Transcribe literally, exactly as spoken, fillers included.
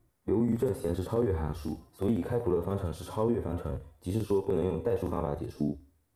由于正弦是超越函数，所以开普勒方程是超越方程，即是说不能用代数方法解出。